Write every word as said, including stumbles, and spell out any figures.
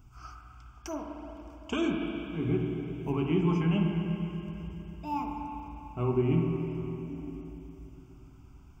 Two. Two? Very good. What about you? What's your name? Ben. How old are you?